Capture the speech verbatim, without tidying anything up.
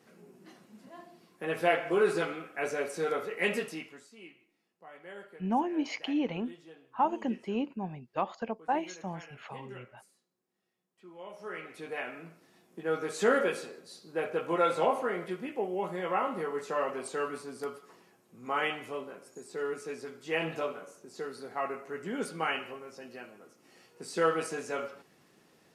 Nooit mijn skiering heb ik een tijd met mijn dochter op bijstandsniveau leven. To offering to them, you know, the services that the Buddha is offering to people walking around here, which are the services of mindfulness, the services of gentleness, the services of how to produce mindfulness and gentleness, the services of